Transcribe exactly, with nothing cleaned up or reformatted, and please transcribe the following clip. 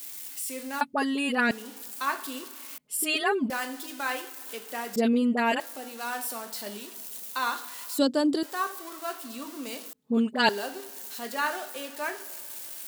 सिरनापल्ली रानी आकि सीलम जानकी बाई एकटा जमींदारक परिवारसँ छलीह आ स्वतंत्रता पूर्वक युगमे हुनका लग हजारों एकड़